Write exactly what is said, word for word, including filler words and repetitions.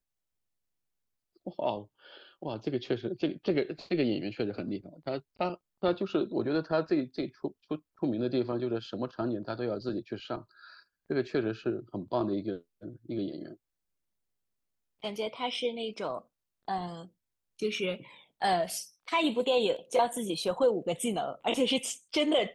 哇哇，这个确实，这个这个这个演员确实很厉害。他他他就是，我觉得他最最出出出名的地方就是什么场景他都要自己去上，这个确实是很棒的一个一个演员。感觉他是那种，呃，就是呃，他一部电影就要自己学会五个技能，而且是真的